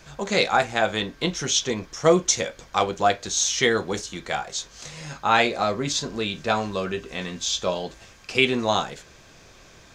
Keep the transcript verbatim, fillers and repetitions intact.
Okay, I have an interesting pro tip I would like to share with you guys. I uh, recently downloaded and installed Kdenlive.